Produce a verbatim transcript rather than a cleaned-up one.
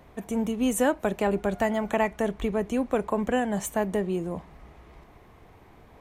Indivisa perquè li pertany amb caràcter privatiu per compra en estat de vidu.